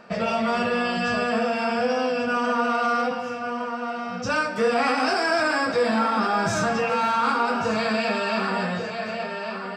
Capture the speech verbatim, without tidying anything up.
जग